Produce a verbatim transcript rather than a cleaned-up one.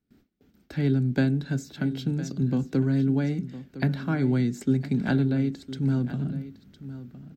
Tailem Bend has junctions on both the railway and highways linking Adelaide to Melbourne.